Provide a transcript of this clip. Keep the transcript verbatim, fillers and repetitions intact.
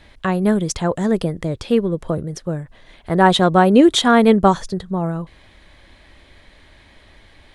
I noticed how elegant their table appointments were, and I shall buy new china in Boston tomorrow.